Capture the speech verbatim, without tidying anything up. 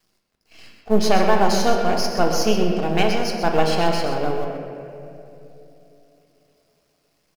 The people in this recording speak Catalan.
Conservar les sopes que els siguin trameses per la xarxa de la web.